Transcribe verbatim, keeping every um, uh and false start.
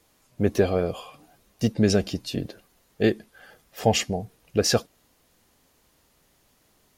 Mes terreurs, dites mes inquiétudes, et, franchement, la circonstance